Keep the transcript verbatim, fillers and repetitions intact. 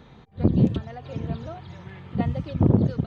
మండల కేంద్రంలో గంధకి